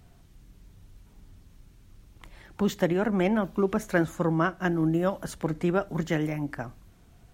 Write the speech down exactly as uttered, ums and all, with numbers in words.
Posteriorment el club es transformà en Unió Esportiva Urgellenca.